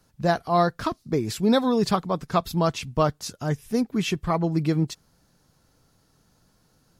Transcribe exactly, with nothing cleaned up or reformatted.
that are cup-based. We never really talk about the cups much, but I think we should probably give them to